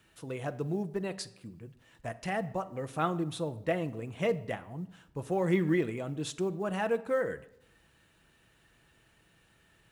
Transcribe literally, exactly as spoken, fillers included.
Had the move been executed, that Tad Butler found himself dangling head down before he really understood what had occurred.